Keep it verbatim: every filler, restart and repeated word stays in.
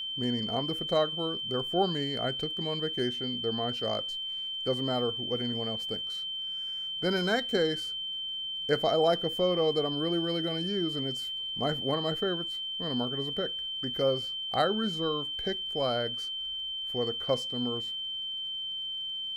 meaning I'm the photographer. They're for me. I took them on vacation. They're my shots. Doesn't matter what anyone else thinks. Then in that case, if I like a photo that I'm really, really going to use and it's my one of my favorites, I'm going to mark it as a pick because I reserve pick flags for the customers.